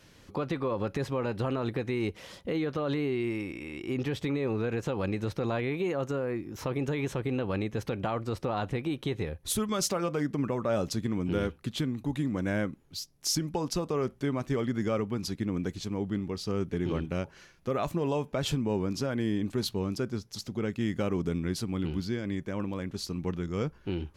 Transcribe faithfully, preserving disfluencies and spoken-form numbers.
कतिको अब त्यसबाट झन् अलिकति ए यो त अलि इन्ट्रेस्टिङ नै हुँदो रहेछ भन्ने जस्तो लाग्यो कि अझ सकिन्छ कि सकिन्न भन्ने त्यस्तो डाउट जस्तो आएको थियो कि के थियो? सुरुमा स्टार्ट गर्दा एकदम डाउट आइहाल्छ, किन भन्दा किचन कुकिङ भने सिम्पल छ तर त्यो माथि अलिकति गाह्रो पनि छ, किन भन्दा किचनमा उभिनुपर्छ धेरै घन्टा। तर आफ्नो लभ प्यासन भयो भने चाहिँ अनि इन्ट्रेस्ट भयो भने चाहिँ त्यस्तो कुरा केही गाह्रो हुँदैन रहेछ मैले बुझेँ। अनि त्यहाँबाट मलाई इन्ट्रेस्ट बढ्दै गयो।